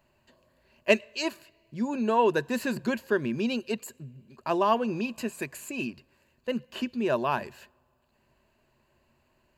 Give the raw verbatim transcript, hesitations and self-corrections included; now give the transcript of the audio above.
And if you know that this is good for me, meaning it's allowing me to succeed, then keep me alive.